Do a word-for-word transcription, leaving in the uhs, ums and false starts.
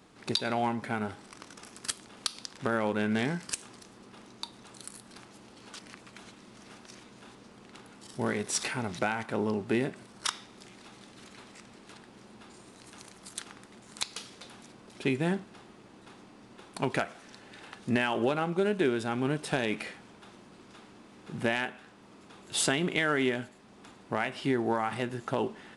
Get that arm kind of barreled in there where it's kind of back a little bit. See that? Okay. Now what I'm going to do is I'm going to take that same area right here where I had the coat.